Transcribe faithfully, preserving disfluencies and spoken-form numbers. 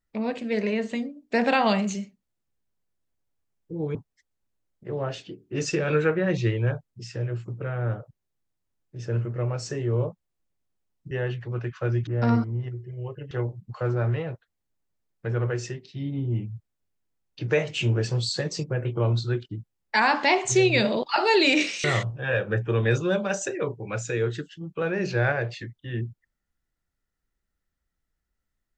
Oh, que beleza, hein? Vai pra onde? Oi. Eu acho que esse ano eu já viajei, né? Esse ano eu fui para esse ano eu fui para Maceió, viagem que eu vou ter que fazer aqui Ah, aí, eu tenho outra que é o, o casamento, mas ela vai ser aqui, aqui pertinho, vai ser uns cento e cinquenta quilômetros daqui. ah, E pertinho, aí, logo ali. não, é, mas pelo menos não é Maceió, pô. Maceió eu tive que me planejar, tive que